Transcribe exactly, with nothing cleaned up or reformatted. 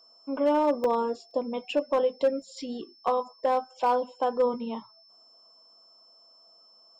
Angra was the metropolitan see of the Falfagonia.